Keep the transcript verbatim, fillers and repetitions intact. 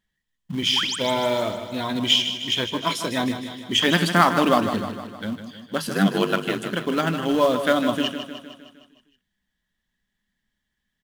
مش ب يعني مش مش هيكون أحسن يعني مش هينافس تاني على الدوري بعد كده، فاهم؟ بس زي ما باقول لك هي الفكرة كلّها إن هو فعلًا ما فيش